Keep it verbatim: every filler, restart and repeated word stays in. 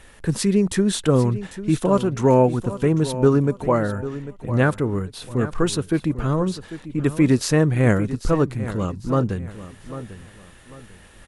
Conceding two stone, he fought a draw with the famous Billy McGuire, and afterwards, for a purse of fifty pounds, he defeated Sam Hare at the Pelican Club, London.